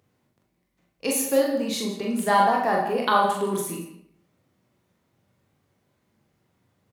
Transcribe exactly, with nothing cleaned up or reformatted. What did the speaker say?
ਇਸ ਫ਼ਿਲਮ ਦੀ ਸ਼ੂਟਿੰਗ ਜ਼ਿਆਦਾ ਕਰਕੇ ਆਊਟਡੋਰ ਸੀ.